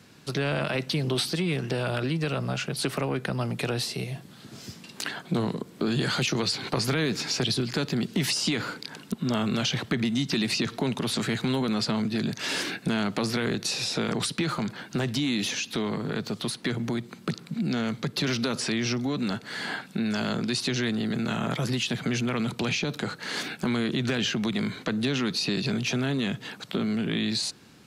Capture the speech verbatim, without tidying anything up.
Для ай ти-индустрии, для лидера нашей цифровой экономики России. Ну, я хочу вас поздравить с результатами и всех наших победителей, всех конкурсов, их много на самом деле, поздравить с успехом. Надеюсь, что этот успех будет подтверждаться ежегодно достижениями на различных международных площадках. Мы и дальше будем поддерживать все эти начинания.